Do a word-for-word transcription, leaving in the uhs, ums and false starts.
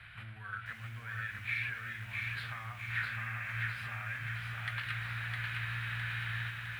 work. I'm going to go ahead and show you on top, top, side, side.